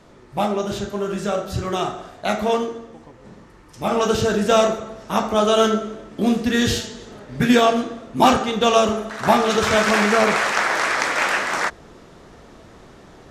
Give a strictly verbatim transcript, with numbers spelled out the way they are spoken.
বাংলাদেশে কোনো রিজার্ভ ছিল না। এখন বাংলাদেশের রিজার্ভ আপনারা জানেন উনত্রিশ বিলিয়ন মার্কিন ডলার বাংলাদেশে এখন রিজার্ভ।